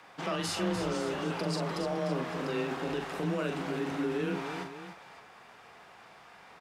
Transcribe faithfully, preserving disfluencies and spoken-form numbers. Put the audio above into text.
Apparition euh, de temps en temps pour des, pour des promos à la W W E.